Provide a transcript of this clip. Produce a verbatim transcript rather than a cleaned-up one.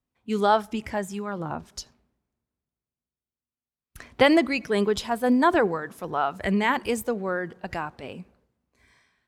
You love because you are loved. Then the Greek language has another word for love, and that is the word agape.